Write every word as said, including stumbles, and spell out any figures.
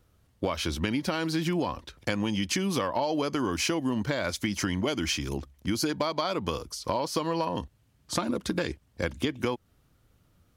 Wash as many times as you want. And when you choose our all-weather or showroom pass featuring Weather Shield, you'll say bye-bye to bugs all summer long. Sign up today at get go.